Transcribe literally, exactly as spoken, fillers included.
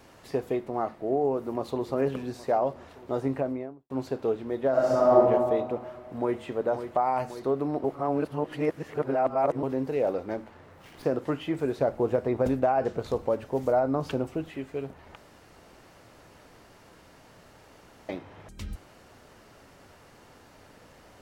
ser feito um acordo, uma solução extrajudicial, nós encaminhamos para um setor de mediação, onde é feito uma oitiva das partes, todo mundo entre elas, né? Sendo frutífero, esse acordo já tem validade, a pessoa pode cobrar, não sendo frutífero.